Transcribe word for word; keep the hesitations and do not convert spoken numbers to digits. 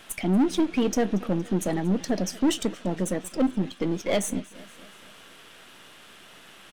Das Kaninchen Peter bekommt von seiner Mutter das Frühstück vorgesetzt und möchte nicht essen.